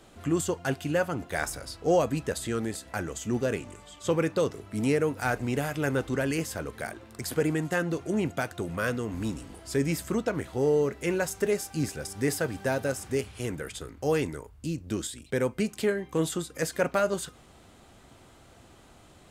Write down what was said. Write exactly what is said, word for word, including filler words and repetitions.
Incluso alquilaban casas o habitaciones a los lugareños. Sobre todo, vinieron a admirar la naturaleza local, experimentando un impacto humano mínimo. Se disfruta mejor en las tres islas deshabitadas de Henderson, Oeno y Ducie, pero Pitcairn, con sus escarpados